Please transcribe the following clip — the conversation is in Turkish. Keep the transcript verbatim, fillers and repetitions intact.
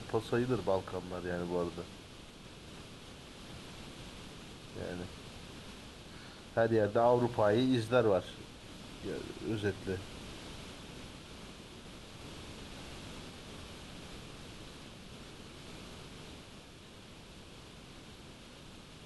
Avrupa sayılır Balkanlar yani bu arada. Yani her yerde Avrupa'yı izler var. Yani özetle.